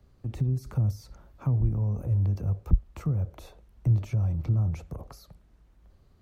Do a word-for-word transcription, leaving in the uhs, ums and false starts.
to discuss how we all ended up trapped in the giant lunchbox.